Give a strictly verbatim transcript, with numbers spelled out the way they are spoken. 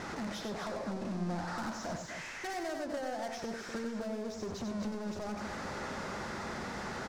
actually help me in that process. And I know that there are actually free ways that you can do as well.